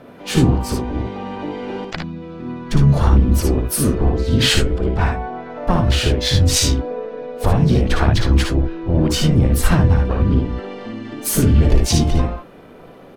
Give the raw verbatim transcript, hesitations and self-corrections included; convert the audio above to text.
驻足。中华民族自古以水为伴，傍水生息，繁衍传承出五千年灿烂文明。四月的祭奠，